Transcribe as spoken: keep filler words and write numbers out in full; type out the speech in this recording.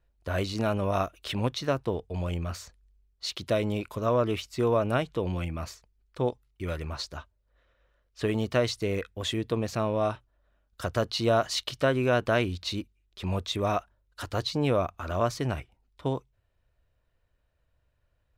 大事なのは気持ちだと思います。しきたりにこだわる必要はないと思います。と言われました。それに対してお姑さんは、形やしきたりが第一、気持ちは形には表せないと